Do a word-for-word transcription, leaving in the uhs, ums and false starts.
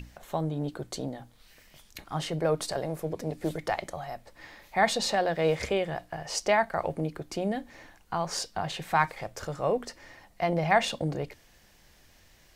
van die nicotine. Als je blootstelling bijvoorbeeld in de puberteit al hebt. Hersencellen reageren uh, sterker op nicotine als als je vaker hebt gerookt. En de hersenontwikkeling